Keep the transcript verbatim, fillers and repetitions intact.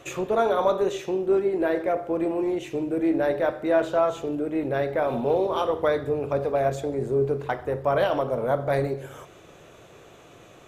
সুতরাং আমাদের সুন্দরী নায়িকা পরিমণি, সুন্দরী নায়িকা পিয়াসা, সুন্দরী নায়িকা মৌ, আরো কয়েকজন হয়তো বা এর সঙ্গে জড়িত থাকতে পারে। আমাদের র্যাব বাহিনী